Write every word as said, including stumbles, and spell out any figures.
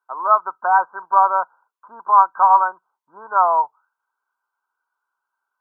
I love the passion, brother. Keep on calling. You know